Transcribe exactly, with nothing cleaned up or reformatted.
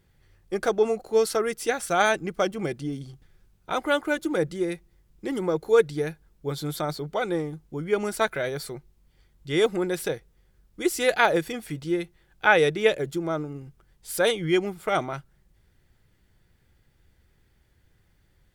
Nkabomukuo sɔre tia saa nipa dwumadie yi. Ankorankora dwumadie ne nnwumakuo deɛ wɔ nsonsanso bɔne wɔ wiem nsakraeɛ so. Deɛ yɛhu ne sɛ, wisie a ɛfi mfidie a yɛde yɛ adwuma no sɛn wiem mframa.